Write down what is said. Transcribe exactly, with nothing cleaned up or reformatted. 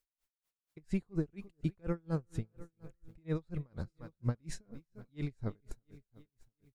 Es hijo de Rick y Carol Lansing. Tiene dos hermanas, Marissa y Elizabeth.